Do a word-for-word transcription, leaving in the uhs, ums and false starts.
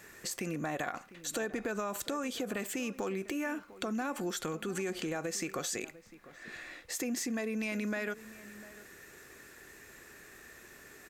στην ημέρα. Στο επίπεδο αυτό είχε βρεθεί η πολιτεία τον Αύγουστο του δύο χιλιάδες είκοσι. Στην σημερινή ενημέρωση